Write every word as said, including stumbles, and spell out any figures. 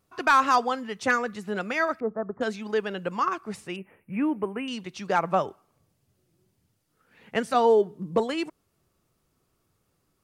about how one of the challenges in America is that because you live in a democracy, you believe that you got to vote. And so believers